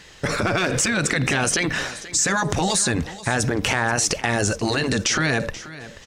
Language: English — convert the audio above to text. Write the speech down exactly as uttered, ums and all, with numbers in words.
Two, it's good casting. Sarah Paulson has been cast as Linda Tripp.